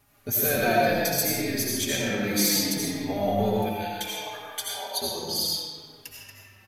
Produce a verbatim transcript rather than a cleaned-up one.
The third identity is generally seen to be more open and tolerant towards others.